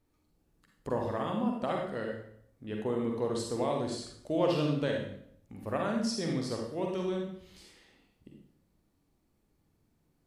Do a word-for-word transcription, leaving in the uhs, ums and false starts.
Програма, так, якою ми користувались кожен день. Вранці ми заходили